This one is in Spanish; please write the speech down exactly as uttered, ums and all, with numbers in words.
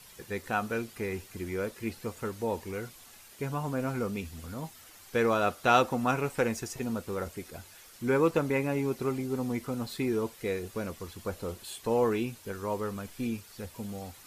de Campbell que escribió de Christopher Vogler, que es más o menos lo mismo, ¿no? Pero adaptado con más referencias cinematográficas. Luego también hay otro libro muy conocido que, bueno, por supuesto, Story, de Robert McKee. Es como